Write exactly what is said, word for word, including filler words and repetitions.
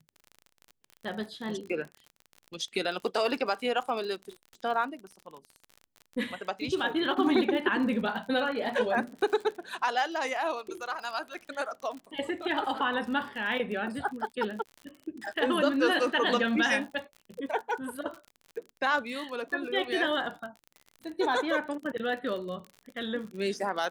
لا بتشل. مشكله مشكله انا كنت هقول لك ابعتي لي الرقم اللي بتشتغل عندك بس خلاص ما تبعتيليش. ابعتي لي الرقم اللي كانت عندك بقى، انا رايي اهون. على الاقل هي اهون بصراحه، انا هبعت لك انا رقمها يا ستي، هقف على دماغها عادي ما عنديش مشكله. اهون من انا اشتغل جنبها. بالظبط، تعب يوم ولا كل يوم يعني كده واقفه. ستي ابعتي لي رقمها دلوقتي والله هكلمها. ماشي هبعت